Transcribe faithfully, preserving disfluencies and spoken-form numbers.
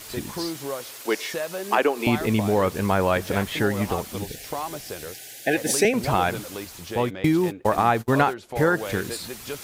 The Cruise Rush, which I don't need any more of in my life, and I'm sure you don't either. And at the same time, while you or I, we're not characters